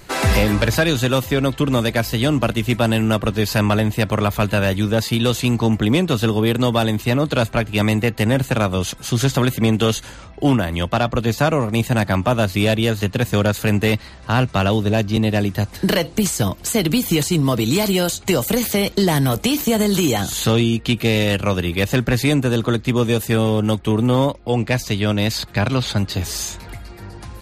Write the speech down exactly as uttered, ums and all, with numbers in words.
Empresarios del ocio nocturno de Castellón participan en una protesta en Valencia por la falta de ayudas y los incumplimientos del gobierno valenciano tras prácticamente tener cerrados sus establecimientos un año. Para protestar organizan acampadas diarias de trece horas frente al Palau de la Generalitat. Red Piso, Servicios Inmobiliarios, te ofrece la noticia del día. Soy Quique Rodríguez. El presidente del colectivo de ocio nocturno en Castellón es Carlos Sánchez.